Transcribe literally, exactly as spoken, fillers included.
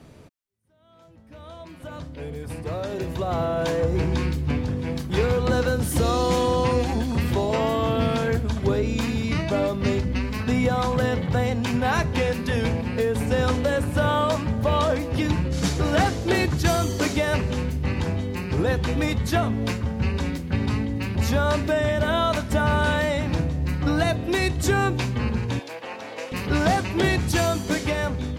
And it started to fly. You're living so far away from me. The only thing I can do is sing this song for you. Let me jump again. Let me jump. Jumping all the time. Let me jump. Let me jump again.